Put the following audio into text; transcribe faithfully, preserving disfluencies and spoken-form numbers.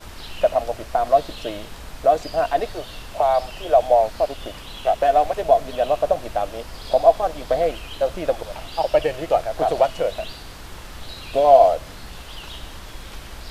กระทำความผิดตามร้อยสิบสี่ร้อยสิบห้าอันนี้คือความที่เรามองข้อเท็จจริงแต่เราไม่ได้บอกยืนยันว่าเขาต้องผิดตามนี้ผมเอาข้อจริงไปให้เจ้าที่ตำรวจเอาประเด็นนี้ก่อนครับคุณสุวัฒน์เชิญครับก็